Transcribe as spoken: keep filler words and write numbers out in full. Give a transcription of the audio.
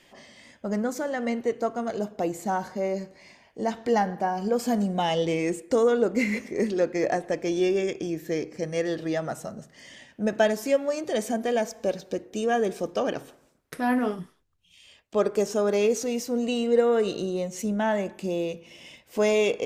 Porque no solamente tocan los paisajes, las plantas, los animales, todo lo que, lo que hasta que llegue y se genere el río Amazonas. Me pareció muy interesante la perspectiva del fotógrafo, Claro. porque sobre eso hizo un libro y, y encima de que fue